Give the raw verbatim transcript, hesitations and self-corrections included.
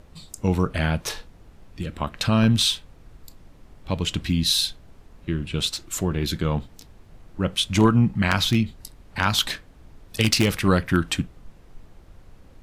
over at the Epoch Times, published a piece here just four days ago. Reps Jordan Massey ask A T F director to